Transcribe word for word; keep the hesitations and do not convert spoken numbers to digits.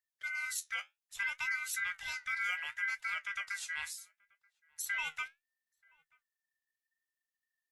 どうしてそのバルースのコントにはまとめてお届けします。そうだ。